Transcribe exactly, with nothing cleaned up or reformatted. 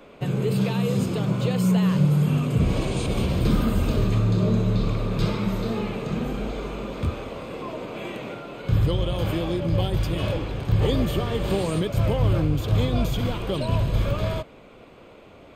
And this guy has done just that. Philadelphia leading by ten. Inside for him, it's Barnes and Siakam.